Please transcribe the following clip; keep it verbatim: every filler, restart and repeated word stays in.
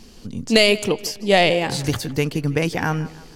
Niet. Nee, klopt. Ja, ja, ja. Dus het ligt denk ik een beetje aan